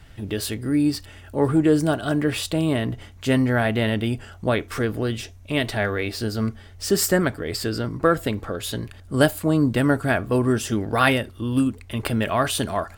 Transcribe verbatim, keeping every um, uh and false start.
who disagrees, or who does not understand gender identity, white privilege, anti-racism, systemic racism, birthing person, left-wing Democrat voters who riot, loot, and commit arson are